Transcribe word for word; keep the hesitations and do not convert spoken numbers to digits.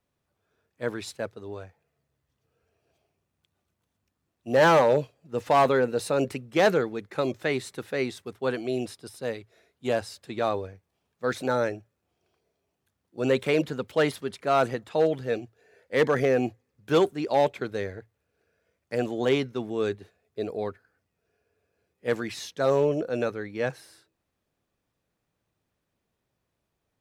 every step of the way. Now, the Father and the Son together would come face to face with what it means to say yes to Yahweh. Verse nine, when they came to the place which God had told him, Abraham built the altar there and laid the wood in order. Every stone, another yes.